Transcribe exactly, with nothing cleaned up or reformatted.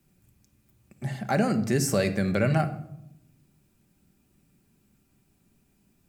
I don't dislike them, but I'm not